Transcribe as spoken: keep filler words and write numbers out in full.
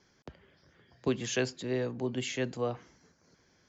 путешествие в будущее два